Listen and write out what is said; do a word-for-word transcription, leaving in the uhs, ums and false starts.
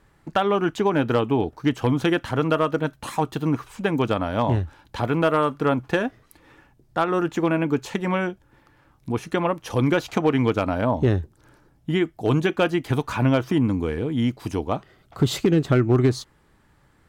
달러를 찍어내더라도 그게 전 세계 다른 나라들한테 다 어쨌든 흡수된 거잖아요. 예. 다른 나라들한테 달러를 찍어내는 그 책임을 뭐 쉽게 말하면 전가시켜버린 거잖아요. 예. 이게 언제까지 계속 가능할 수 있는 거예요? 이 구조가? 그 시기는 잘 모르겠습니다.